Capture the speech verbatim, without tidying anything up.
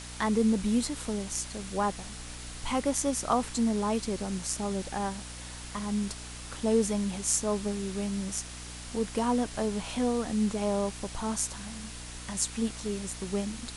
and in the beautifullest of weather, Pegasus often alighted on the solid earth, and, closing his silvery wings, would gallop over hill and dale for pastime, as fleetly as the wind.